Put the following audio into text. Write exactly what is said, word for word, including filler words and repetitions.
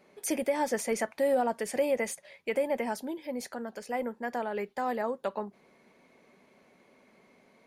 Leipzigi tehases seisab töö alates reedest ja teine tehas Münchenis kannatas läinud nädalal Itaalia autokomp-